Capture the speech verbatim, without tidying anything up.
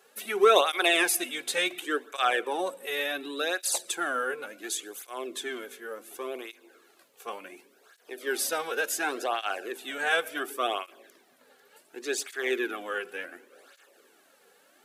If you will, I'm going to ask that you take your Bible and let's turn, I guess your phone too, if you're a phony, phony. If you're someone, that sounds odd. If you have your phone, I just created a word there.